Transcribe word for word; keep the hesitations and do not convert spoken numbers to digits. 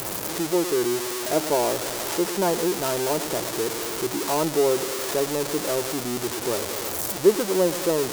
T four thirty F R six nine eight nine launch test kit with the onboard segmented L C D display. Visit the link shown